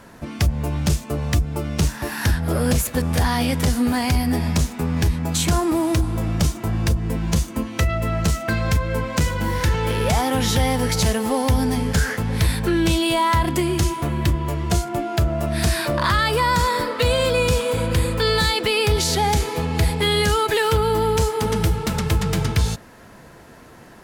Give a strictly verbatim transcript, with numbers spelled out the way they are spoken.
Ви спитаєте в мене, чому я рожевих, червоних мільярди, а я білі найбільше люблю.